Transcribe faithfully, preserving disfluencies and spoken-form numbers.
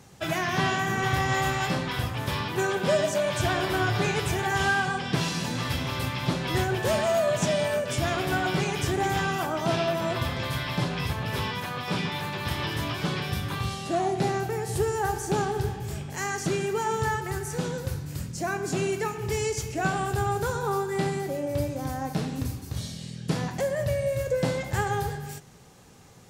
잠시 정지시켜 넌 오늘의 이야기 다음이 되어